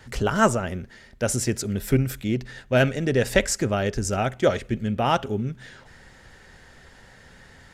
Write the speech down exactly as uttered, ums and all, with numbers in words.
klar sein, dass es jetzt um eine fünf geht, weil am Ende der Fax-Geweihte sagt, ja, ich binde mir einen Bart um.